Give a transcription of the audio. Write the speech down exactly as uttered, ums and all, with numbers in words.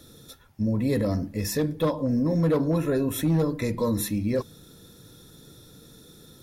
Murieron excepto un número muy reducido que consiguió